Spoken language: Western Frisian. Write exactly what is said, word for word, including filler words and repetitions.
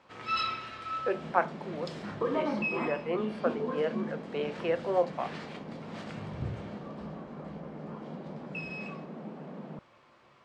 It parcours is yn de rin fan de jierren in pear kear oanpast.